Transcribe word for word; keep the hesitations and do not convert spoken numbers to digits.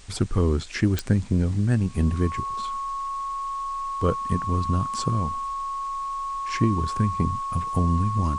supposed she was thinking of many individuals, but it was not so. She was thinking of only one.